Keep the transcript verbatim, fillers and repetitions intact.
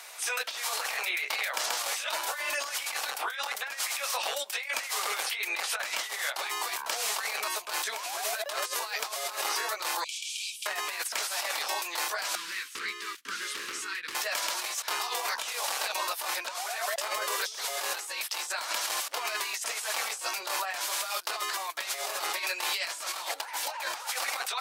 It's in the chamber like I need it, yeah. Tell Brandon like he gets it really nutty because the whole damn neighborhood's getting excited, yeah. Quick, quick, boom, ringing nothing but doom. When that ducks fly out, I'm zero in the room. Fat man, it's cause I have you holding your breath. I'll have three duck burgers with a side of death, please. I wanna kill that motherfucking dog, but every time I go to shoot, the safety's on. One of these days, I'll give you something to laugh about. Duck hunt, baby, what a pain in the ass. I'm a whole like a, you leave my dog.